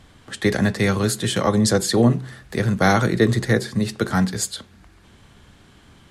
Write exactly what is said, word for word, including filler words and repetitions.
besteht eine terroristische Organisation, deren wahre Identität nicht bekannt ist.